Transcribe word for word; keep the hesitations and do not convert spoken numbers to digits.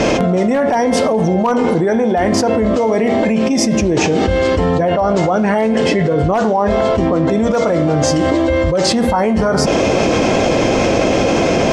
Many a times a woman really lands up into a very tricky situation that on one hand she does not want to continue the pregnancy, but she finds herself